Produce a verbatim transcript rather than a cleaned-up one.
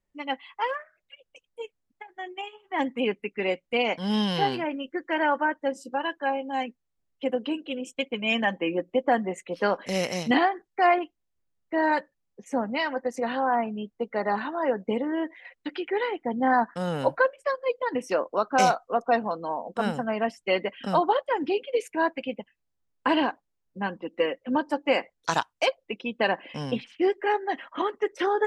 だから、ああ、帰ってきてたのね、なんて言ってくれて、う海ん。外に行くからおばあちゃんしばらく会えないけど元気にしててね、なんて言ってたんですけど、ええ、ええ。何回か、そうね、私がハワイに行ってから、ハワイを出る時ぐらいかな、うん。おかみさんがいたんですよ。ええ、若、若い方のおかみさんうん。がいらして、で、あ、おうん。ばあちゃん元気ですかって聞いて、あら、なんて言って、止まっちゃって、あら。えって聞いたら、うん。一週間前、ほんとちょうど